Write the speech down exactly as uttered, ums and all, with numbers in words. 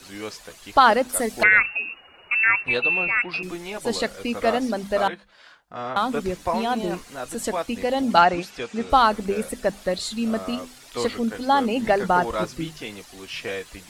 भारत सरकार Я думаю, хуже бы не было. सशक्तिकरण मंत्रालय ਵਿਅਕਤੀਆਂ ਦੇ ਸਸ਼ਕਤੀਕਰਨ ਬਾਰੇ ਵਿਭਾਗ ਦੇ ਸਕੱਤਰ ਸ਼੍ਰੀਮਤੀ ਸ਼ਕੁੰਤਲਾ ਨੇ ਗੱਲਬਾਤ ਕੀਤੀ।